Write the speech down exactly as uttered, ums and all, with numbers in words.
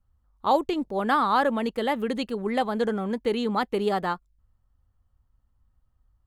Outing போனா ஆறு மணிக்கெல்லாம் விடுதிக்கு உள்ள வந்துடணும்னு தெரியுமா தெரியாதா?